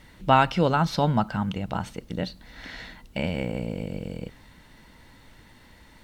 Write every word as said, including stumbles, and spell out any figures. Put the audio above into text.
Baki olan son makam diye bahsedilir. Ee,